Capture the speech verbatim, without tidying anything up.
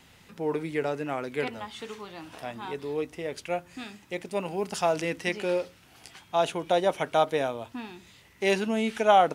ਪੋੜ ਵੀ ਜਿਹੜਾ ਉਹਦੇ ਨਾਲ ਘਿਰਨਾ ਸ਼ੁਰੂ ਹੋ ਜਾਂਦਾ। ਹਾਂਜੀ, ਇਹ ਦੋ ਇੱਥੇ ਐਕਸਟਰਾ। ਇੱਕ ਤੁਹਾਨੂੰ ਹੋਰ ਦਿਖਾ ਲਦੇ, ਇੱਥੇ ਇੱਕ ਆ ਛੋਟਾ ਜਿਹਾ ਫੱਟਾ ਪਿਆ ਵਾ, ਇਸ ਨੂੰ ਹੀ ਘਰਾਟ